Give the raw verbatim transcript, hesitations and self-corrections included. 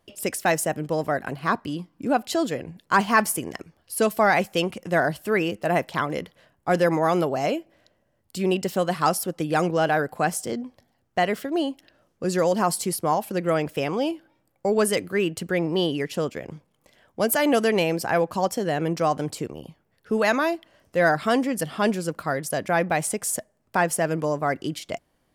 six five seven Boulevard unhappy, you have children. I have seen them. So far, I think there are three that I have counted. Are there more on the way? Do you need to fill the house with the young blood I requested? Better for me. Was your old house too small for the growing family? Or was it greed to bring me your children? Once I know their names, I will call to them and draw them to me. Who am I? There are hundreds and hundreds of cards that drive by six five seven Boulevard each day.